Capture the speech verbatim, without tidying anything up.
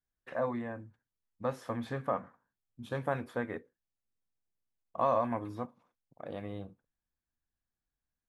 قوي يعني. بس فمش هينفع، مش هينفع نتفاجئ. اه اه، ما بالظبط يعني.